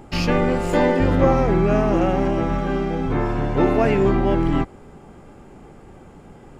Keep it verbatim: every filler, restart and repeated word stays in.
Chef du roi, au royaume rempli